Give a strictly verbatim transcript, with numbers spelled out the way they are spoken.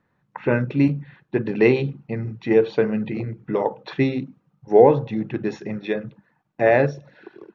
Currently, the delay in J F seventeen Block three was due to this engine, as